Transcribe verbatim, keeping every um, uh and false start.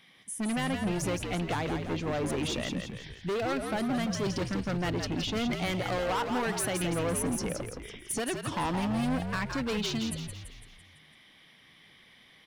Cinematic music and guided visualization. They are fundamentally different from meditation and a lot more exciting to listen to. Instead of calming you, activations